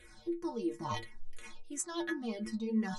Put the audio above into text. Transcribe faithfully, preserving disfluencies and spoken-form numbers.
I believe that. He's not a man to do nothing